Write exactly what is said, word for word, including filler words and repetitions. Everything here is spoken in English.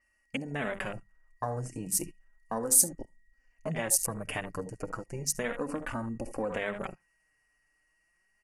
In America, all is easy, all is simple, and as for mechanical difficulties, they are overcome before they arrive.